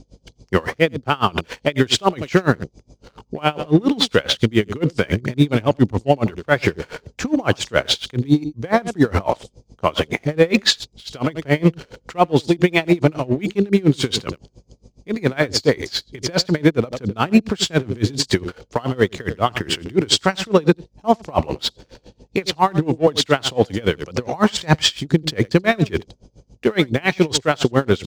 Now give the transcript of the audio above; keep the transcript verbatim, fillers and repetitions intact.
your head pound, and your stomach churn. While a little stress can be a good thing and even help you perform under pressure, too much stress can be bad for your health, causing headaches, stomach pain, trouble sleeping, and even a weakened immune system. In the United States, it's estimated that up to ninety percent of visits to primary care doctors are due to stress-related health problems. It's hard to avoid stress altogether, but there are steps you can take to manage it. During National Stress Awareness